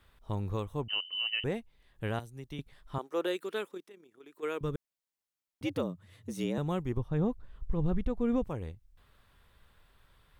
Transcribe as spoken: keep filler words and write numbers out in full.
সংঘৰ্ষৰ বাবে ৰাজনীতিক সাম্প্ৰদায়িকতাৰ সৈতে মিহলি কৰাৰ বাবে চিন্তিত যিয়ে আমাৰ ব্যৱসায়ক প্ৰভাৱিত কৰিব পাৰে।